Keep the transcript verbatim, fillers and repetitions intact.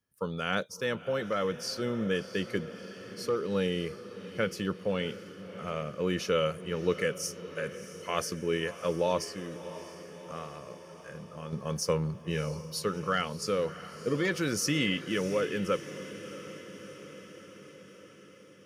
from that standpoint, but I would assume that they could certainly, kind of to your point, uh, Alicia, you know, look at at possibly a lawsuit uh, and on on some you know certain grounds. So it'll be interesting to see you know what ends up